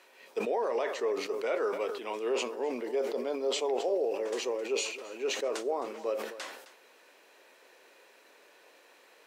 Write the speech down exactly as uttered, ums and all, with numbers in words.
The more electrodes, the better, but, you know, there isn't room to get them in this little hole here, so I just, I just got one, but